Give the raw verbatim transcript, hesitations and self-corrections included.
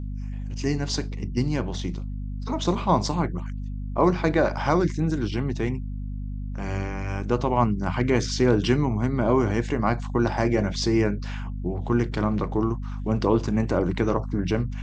هتلاقي نفسك الدنيا بسيطة. بس أنا بصراحة هانصحك بحاجتين. أول حاجة حاول تنزل الجيم تاني. آه، ده طبعا حاجة أساسية. الجيم مهم أوي، هيفرق معاك في كل حاجة نفسيا وكل الكلام ده كله. وأنت قلت إن أنت قبل كده رحت الجيم.